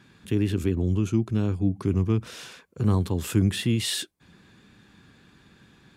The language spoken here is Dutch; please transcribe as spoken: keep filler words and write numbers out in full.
Er is er veel onderzoek naar hoe kunnen we een aantal functies